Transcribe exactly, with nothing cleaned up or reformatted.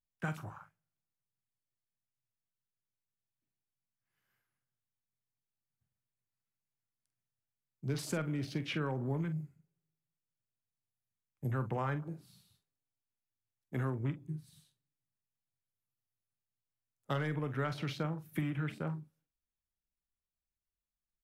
That's why. This seventy-six-year-old woman, in her blindness, in her weakness, unable to dress herself, feed herself,